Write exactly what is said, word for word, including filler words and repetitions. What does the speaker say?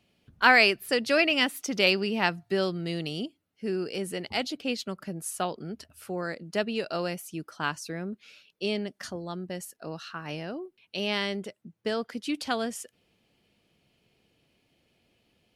All right. So joining us today, we have Bill Mooney, who is an educational consultant for W O S U Classroom in Columbus, Ohio. And Bill, could you tell us